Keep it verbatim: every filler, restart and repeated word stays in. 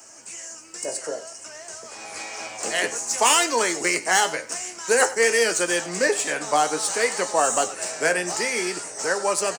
That's correct. And finally, we have it. There it is, an admission by the State Department that indeed there was a